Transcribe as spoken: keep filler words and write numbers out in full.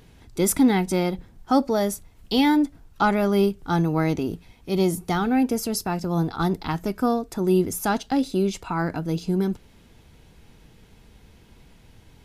disconnected, hopeless, and utterly unworthy. It is downright disrespectful and unethical to leave such a huge part of the human